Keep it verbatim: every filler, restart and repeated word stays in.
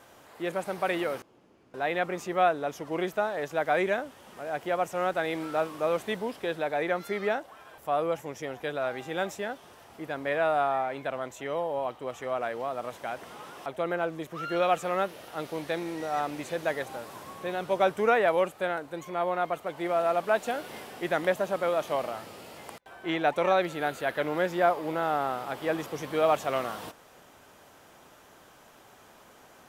i és bastant perillós. L'eina principal del socorrista és la cadira. Aquí a Barcelona tenim de, de dos tipus, que és la cadira amfíbia, fa dues funcions, que és la de vigilància i també la d'intervenció o actuació a l'aigua, de rescat. Actualment al dispositiu de Barcelona en comptem amb disset d'aquestes. Tenen poca altura, llavors tens una bona perspectiva de la platja i també estàs a peu de sorra. I la torre de vigilància, que només hi ha una aquí al dispositiu de Barcelona.